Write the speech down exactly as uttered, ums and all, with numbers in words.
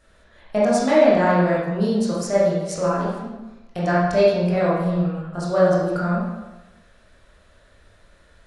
And as Mary and I were the means of saving his life, and are taking care of him as well as we can,